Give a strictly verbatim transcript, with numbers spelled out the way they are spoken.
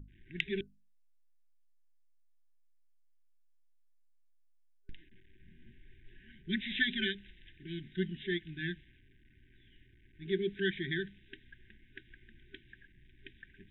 Mit Once you shake it up, put it good and shaken there, and give it pressure here.